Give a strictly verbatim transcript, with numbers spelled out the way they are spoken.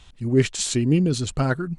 You wish to see me, Missus Packard?